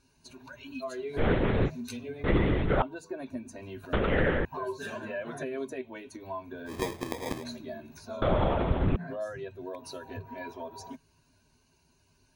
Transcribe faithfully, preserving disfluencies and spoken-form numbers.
Are you continuing? I'm just gonna continue from here. Yeah, it would take it would take way too long to go through the whole game again. So we're already at the World Circuit. May as well just keep.